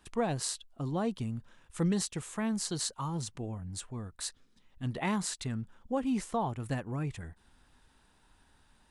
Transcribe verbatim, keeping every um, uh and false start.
expressed a liking for Mister Francis Osborne's works and asked him what he thought of that writer.